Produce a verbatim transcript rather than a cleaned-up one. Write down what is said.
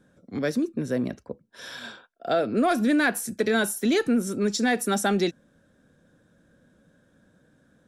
Возьмите на заметку. Ну, а с двенадцати-тринадцати лет начинается, на самом деле,